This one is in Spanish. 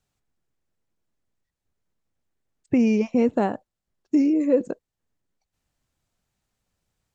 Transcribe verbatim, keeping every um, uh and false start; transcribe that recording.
Sí, es esa. Sí, es esa.